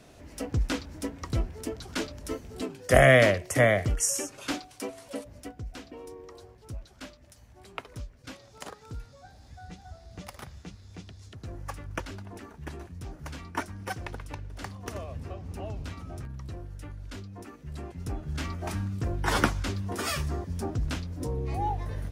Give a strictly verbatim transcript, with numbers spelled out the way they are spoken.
Dad tax.